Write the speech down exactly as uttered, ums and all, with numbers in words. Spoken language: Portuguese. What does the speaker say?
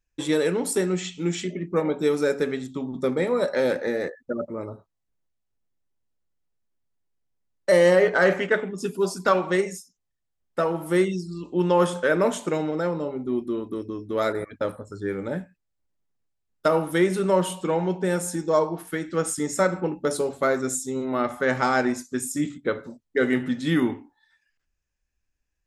Eu não sei, no, no chip de Prometheus é T V de tubo também ou é, é, é tela plana? É, aí fica como se fosse talvez, talvez o Nos, é Nostromo, né? O nome do, do, do, do, do alien oitavo passageiro, né? Talvez o Nostromo tenha sido algo feito assim, sabe quando o pessoal faz assim uma Ferrari específica porque alguém pediu?